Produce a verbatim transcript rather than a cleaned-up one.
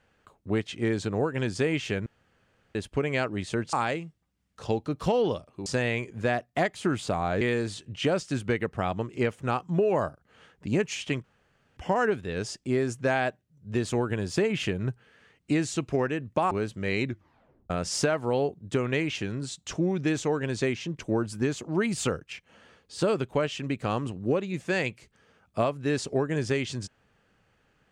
which is an organization that is putting out research by Coca-Cola, who's saying that exercise is just as big a problem, if not more. The interesting part of this is that this organization is supported by, who has made uh, several donations to this organization towards this research. So the question becomes, what do you think of this organization's